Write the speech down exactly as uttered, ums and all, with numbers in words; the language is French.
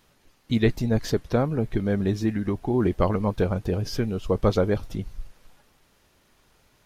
Il est inacceptable que même les élus locaux, les parlementaires intéressés ne soient pas avertis.